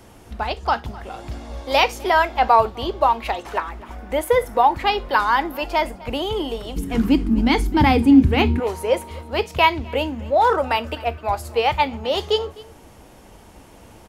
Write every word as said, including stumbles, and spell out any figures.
by cotton cloth. Let's learn about the bonsai plant. This is bonsai plant which has green leaves and with mesmerizing red roses which can bring more romantic atmosphere and making